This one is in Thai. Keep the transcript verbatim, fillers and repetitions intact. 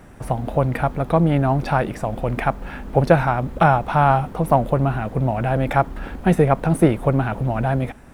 สองคนครับแล้วก็มีน้องชายอีกสองคนครับผมจะหาพาทั้งสองคนมาหาคุณหมอได้ไหมครับไม่สิครับทั้งสี่คนมาหาคุณหมอได้ไหมครับ